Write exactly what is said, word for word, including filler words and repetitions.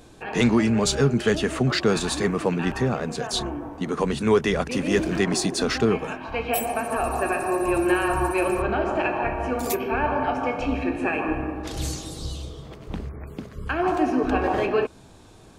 Pinguin muss irgendwelche Funkstörsysteme vom Militär einsetzen. Die bekomme ich nur deaktiviert, indem ich sie zerstöre. Stecher ins Wasserobservatorium nahe, wo wir unsere neueste Attraktion Gefahren aus der Tiefe zeigen. Alle Besucher mit regulären